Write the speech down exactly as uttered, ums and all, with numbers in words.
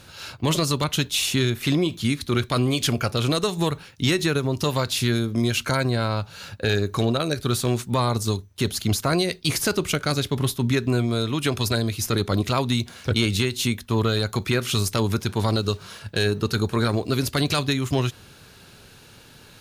Można zobaczyć filmiki, w których pan niczym Katarzyna Dowbor jedzie remontować mieszkania komunalne, które są w bardzo kiepskim stanie i chce to przekazać po prostu biednym ludziom. Poznajemy historię pani Klaudii, tak. jej dzieci, które jako pierwsze zostały wytypowane do, do tego programu. No więc pani Klaudia już może...